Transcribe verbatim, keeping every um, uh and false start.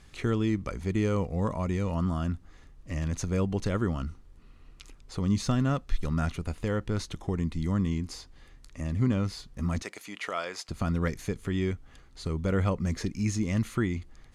securely by video or audio online, and it's available to everyone. So when you sign up, you'll match with a therapist according to your needs, and who knows, it might take a few tries to find the right fit for you, so BetterHelp makes it easy and free